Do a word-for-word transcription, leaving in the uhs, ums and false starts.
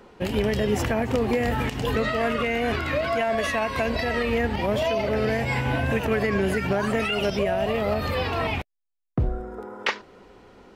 Event अभी start हो गया है, लोग पहुँच गए हैं। यहाँ हमें शाह तंग कर रही है, बहुत शुक्र हो रहा है। कुछ थोड़ी देर म्यूज़िक बंद है, लोग अभी आ रहे हैं। और